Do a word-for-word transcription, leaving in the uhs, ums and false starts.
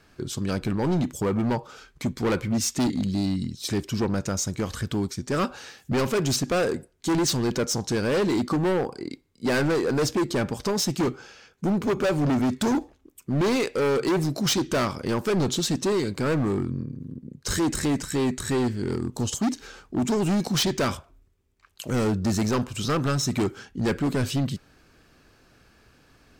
son Miracle Morning, et probablement que pour la publicité, il, est, il se lève toujours le matin à cinq heures très tôt, et cetera. Mais en fait, je sais pas quel est son état de santé réel et comment... Il y a un, un aspect qui est important, c'est que vous ne pouvez pas vous lever tôt, mais euh, et vous coucher tard. Et en fait, notre société est quand même euh, très très très très euh, construite autour du coucher tard. Euh, des exemples tout simples, hein, c'est que il n'y a plus aucun film qui